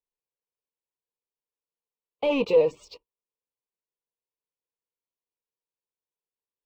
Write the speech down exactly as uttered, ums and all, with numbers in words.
Ageist.